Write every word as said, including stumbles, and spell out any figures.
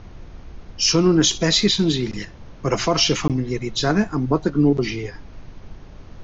Són una espècie senzilla, però força familiaritzada amb la tecnologia.